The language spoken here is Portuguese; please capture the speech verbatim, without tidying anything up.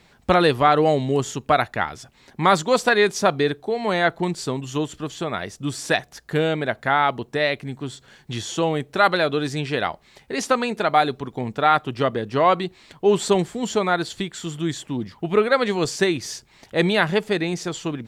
para levar o almoço para casa. Mas gostaria de saber como é a condição dos outros profissionais, do set, câmera, cabo, técnicos de som e trabalhadores em geral. Eles também trabalham por contrato, job a job, ou são funcionários fixos do estúdio? O programa de vocês é minha referência sobre